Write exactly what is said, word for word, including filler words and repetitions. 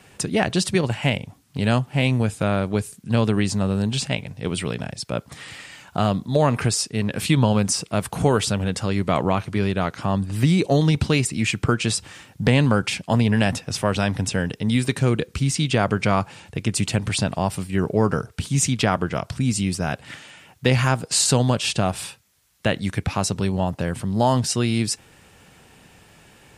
to, yeah, just to be able to hang, you know, hang with uh, with no other reason other than just hanging. It was really nice. But um, more on Chris in a few moments. Of course, I'm going to tell you about Rockabilia dot com, the only place that you should purchase band merch on the internet, as far as I'm concerned. And use the code P C Jabberjaw that gets you ten percent off of your order. P C Jabberjaw, please use that. They have so much stuff that you could possibly want there, from long sleeves